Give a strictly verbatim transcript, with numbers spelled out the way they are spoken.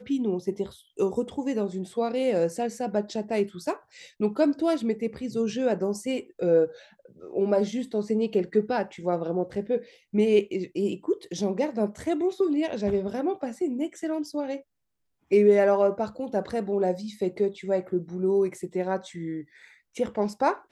copines où on s'était res retrouvées dans une soirée, heu, salsa, bachata et tout ça. Donc comme toi, je m'étais prise au jeu à danser, heu, on m'a juste enseigné quelques pas, tu vois? Vraiment très peu. Mais et et écoute, j'en garde un très bon souvenir. J'avais vraiment passé une excellente soirée. Et beh, alors, heu, par contre après bon, la vie fait que, tu vois, avec le boulot et cetera, tu tu y repenses pas.